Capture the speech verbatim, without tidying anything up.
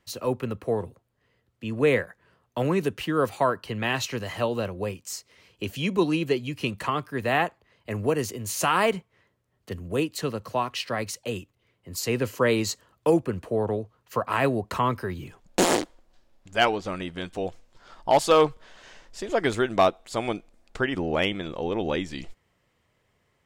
is to open the portal. Beware, only the pure of heart can master the hell that awaits. If you believe that you can conquer that and what is inside, then wait till the clock strikes eight and say the phrase, "Open portal, for I will conquer you." That was uneventful. Also, seems like it was written by someone pretty lame and a little lazy.